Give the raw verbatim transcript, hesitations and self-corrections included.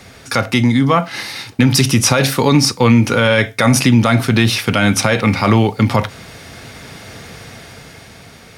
gerade gegenüber, nimmt sich die Zeit für uns und äh, ganz lieben Dank für dich, für deine Zeit und hallo im Podcast.